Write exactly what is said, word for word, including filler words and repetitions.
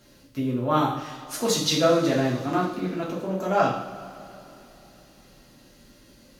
っていうのは少し違うんじゃないのかなっていうふうなところから